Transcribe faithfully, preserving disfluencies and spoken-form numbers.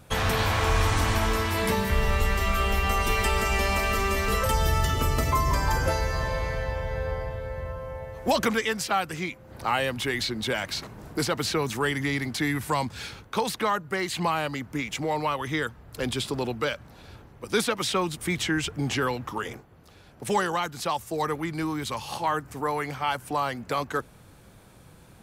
Welcome to Inside the Heat. I am Jason Jackson. This episode's radiating to you from Coast Guard Base Miami Beach. More on why we're here in just a little bit. But this episode features Gerald Green. Before he arrived in South Florida, we knew he was a hard-throwing, high-flying dunker.